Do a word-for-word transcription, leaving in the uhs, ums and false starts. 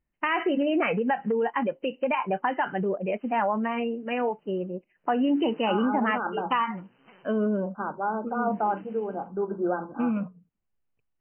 ถ้าซีรีส์ไหนที่แบบดูแล้วอ่ะเดี๋ยวปิดก็ได้เดี๋ยวค่อยกลับมาดูเดี๋ยวแสดงว่าไม่ไม่โอเคเลยพอยิ่งแก่ๆยิ่งสมาธิสั้นเออถามว่าเก้าตอนที่ดูเนี่ยดูไปกี่วันอ่ะ